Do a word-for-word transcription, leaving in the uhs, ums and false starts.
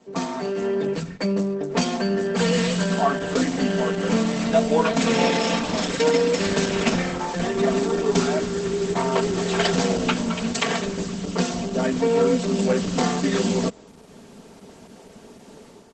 Guys,